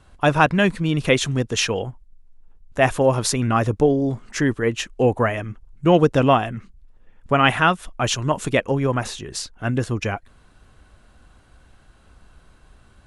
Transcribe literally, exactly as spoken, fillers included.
I have had no communication with the shore, therefore have seen neither Ball, Troubridge, or Graham, nor with the Lion. When I have, I shall not forget all your messages, and little Jack.